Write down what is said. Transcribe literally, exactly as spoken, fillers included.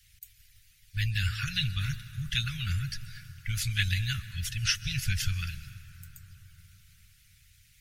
Wenn der Hallenwart gute Laune hat, dürfen wir länger auf dem Spielfeld verweilen.